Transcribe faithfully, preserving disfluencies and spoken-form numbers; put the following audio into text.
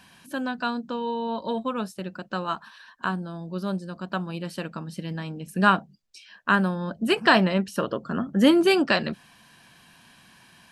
そのアカウントをフォローしてる方は、あの、ご存知の方もいらっしゃるかもしれないんですが、あの、前回のエピソードかな？前々回の